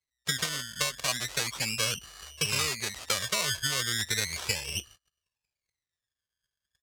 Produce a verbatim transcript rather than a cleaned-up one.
continue that conversation, but it's really good stuff. Oh, it's more than you could ever say.